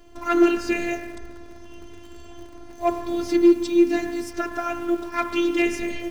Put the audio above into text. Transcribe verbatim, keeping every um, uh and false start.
और दूसरी चीज है जिसका ताल्लुक अकीदे से,